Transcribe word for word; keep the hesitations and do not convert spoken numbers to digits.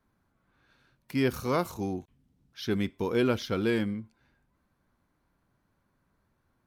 כי הכרח הוא שמפועל השלם